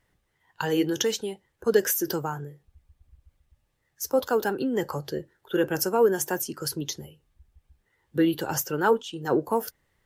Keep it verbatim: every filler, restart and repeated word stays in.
ale jednocześnie podekscytowany. Spotkał tam inne koty, które pracowały na stacji kosmicznej. Byli to astronauci, naukowcy,